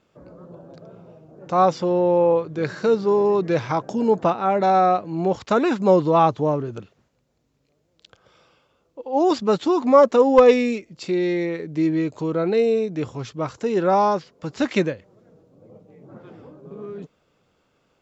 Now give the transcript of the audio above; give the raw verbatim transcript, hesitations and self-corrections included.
تاسو د ښځو د حقونو په اړه مختلف موضوعات واورېدل. اوس به څوک ما ته ووایي چې د یوې کورنۍ د خوشبختۍ راز په څه کې دی؟